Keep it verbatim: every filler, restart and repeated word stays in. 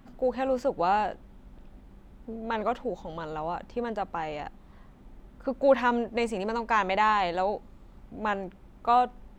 กูแค่รู้สึกว่ามันก็ถูกของมันแล้วอะที่มันจะไปอะคือกูทำในสิ่งที่มันต้องการไม่ได้แล้วมันก็